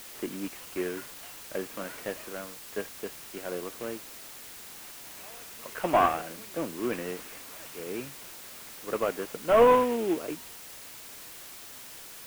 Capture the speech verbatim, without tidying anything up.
to E X Q. I just want to test around just, just to see how they look like. Oh, come on. Don't ruin it. Okay. What about this one? No! I...